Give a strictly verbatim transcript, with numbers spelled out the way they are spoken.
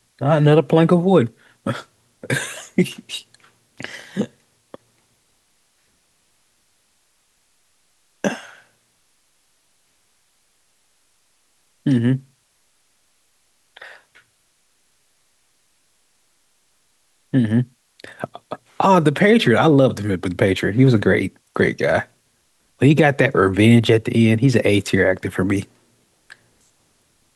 Ah, another plank of wood. hmm hmm Oh, the Patriot. I loved him with the Patriot. He was a great, great guy. But he got that revenge at the end. He's an A tier actor for me.